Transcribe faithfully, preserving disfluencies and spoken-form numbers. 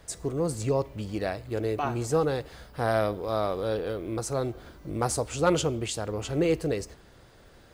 کرونا زیاد بگیره یعنی میزان مثلا مصاب شدنشان بیشتر باشه نه ایتو نیست